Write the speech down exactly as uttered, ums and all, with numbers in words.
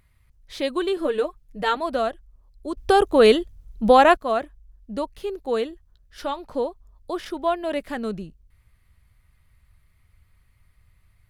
সেগুলি হল দামোদর, উত্তর কোয়েল, বরাকর, দক্ষিণ কোয়েল, শঙ্খ ও সুবর্ণরেখা নদী।